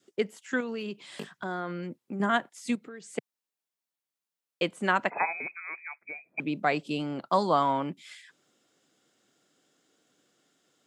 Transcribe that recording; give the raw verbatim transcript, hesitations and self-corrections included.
it's truly um, not super safe. It's not the kind of to be biking alone.